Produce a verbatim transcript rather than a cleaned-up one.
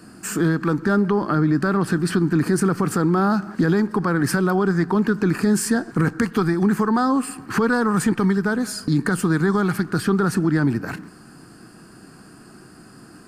Eh, planteando habilitar a los servicios de inteligencia de las Fuerzas Armadas y al E M C O para realizar labores de contrainteligencia respecto de uniformados fuera de los recintos militares y en caso de riesgo de la afectación de la seguridad militar.